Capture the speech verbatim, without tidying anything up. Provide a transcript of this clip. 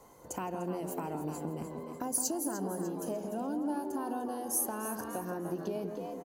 ترانه فرا میخونه. از چه زمانی تهران و ترانه سخت به همدیگه